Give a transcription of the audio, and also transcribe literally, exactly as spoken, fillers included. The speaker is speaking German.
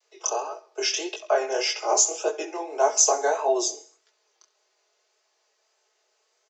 Bra besteht eine Straßenverbindung nach Sangerhausen.